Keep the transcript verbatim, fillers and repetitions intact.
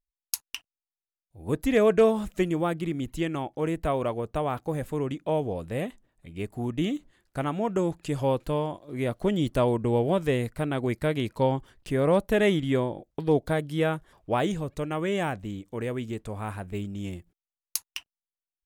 Gũtirĩ ũndũ thĩinĩ wa ngirimiti ĩno ũrĩtaũragwo ta wa kũhe bũrũri o wothe, gĩkundi kana mũndũ kĩhoto gĩa kũnyita ũndũ o wothe kana gwĩka gĩko kĩorotereirio ũthũkangia wa ihoto na wĩyathi ũrĩa wĩigĩtwo haha thĩinĩ.